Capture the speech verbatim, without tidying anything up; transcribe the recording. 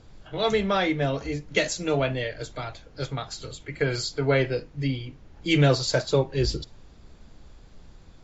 Well, I mean, my email is, gets nowhere near as bad as Matt's does, because the way that the emails are set up is